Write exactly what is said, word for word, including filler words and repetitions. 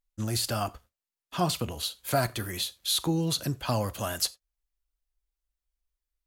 stop. Hospitals, factories, schools, and power plants.